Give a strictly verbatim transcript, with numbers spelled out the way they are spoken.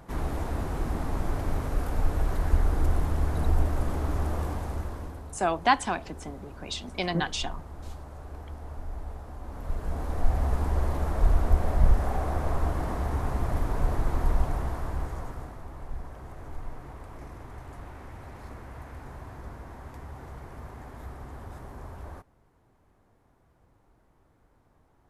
So that's how it fits into the equation in a nutshell.